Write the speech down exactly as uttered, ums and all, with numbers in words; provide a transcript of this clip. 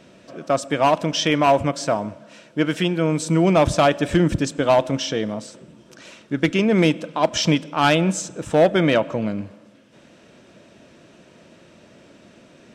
das Beratungsschema aufmerksam. Wir befinden uns nun auf Seite fünf des Beratungsschemas. Wir beginnen mit Abschnitt eins, Vorbemerkungen.